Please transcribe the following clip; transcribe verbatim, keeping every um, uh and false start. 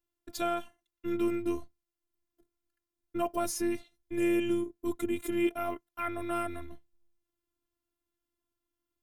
cha ndụ ndụ nọkwasị n'elu okirikiri anụnụ anụnụ.